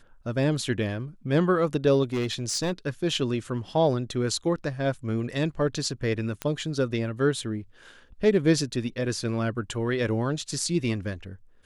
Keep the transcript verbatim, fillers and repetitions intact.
of Amsterdam, member of the delegation sent officially from Holland to escort the Half Moon and participate in the functions of the anniversary, paid a visit to the Edison laboratory at Orange to see the inventor.